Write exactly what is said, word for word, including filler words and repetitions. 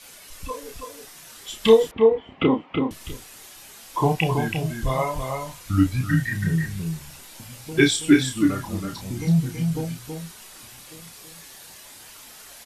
Stop, stop, stop, stop, stop. Quand on est pas le début du monde, espèce de la grande